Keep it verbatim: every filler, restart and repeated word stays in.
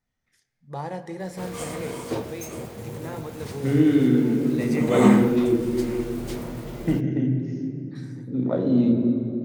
बारह तेरह साल पहले तो भाई कितना मतलब वो हम्म लेजेंड है। वही वही वही